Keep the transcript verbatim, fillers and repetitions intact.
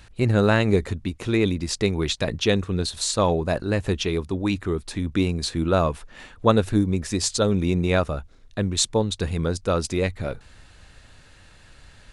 In her languor could be clearly distinguished that gentleness of soul, that lethargy of the weaker of two beings who love, one of whom exists only in the other, and responds to him as does the echo.